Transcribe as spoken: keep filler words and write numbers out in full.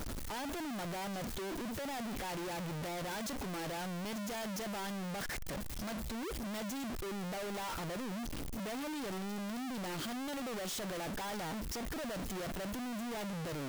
ಆತನ ಮಗ ಮತ್ತು ಉತ್ತರಾಧಿಕಾರಿಯಾಗಿದ್ದ ರಾಜಕುಮಾರ ಮಿರ್ಜಾ ಜವಾನ್ ಬಖ್ತ್ ಮತ್ತು ನಜೀಬ್ ಉಲ್ ದೌಲಾ ಅವರು ದೆಹಲಿಯಲ್ಲಿ ಮುಂದಿನ ಹನ್ನೆರಡು ವರ್ಷಗಳ ಕಾಲ ಚಕ್ರವರ್ತಿಯ ಪ್ರತಿನಿಧಿಯಾಗಿದ್ದರು.